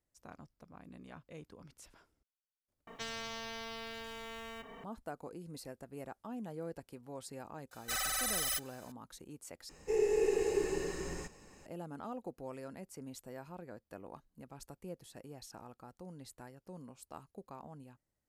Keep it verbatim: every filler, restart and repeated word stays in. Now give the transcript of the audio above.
vastaanottavainen ja ei tuomitseva. Mahtaako ihmiseltä viedä aina joitakin vuosia aikaa, joka todella tulee omaksi itseksi? Elämän alkupuoli on etsimistä ja harjoittelua, ja vasta tietyssä iässä alkaa tunnistaa ja tunnustaa, kuka on ja